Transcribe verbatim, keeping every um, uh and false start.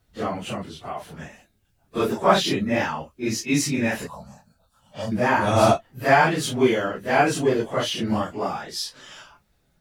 Donald Trump is a powerful man. But the question now is, is he an ethical man? And that uh, that is where that is where the question mark lies.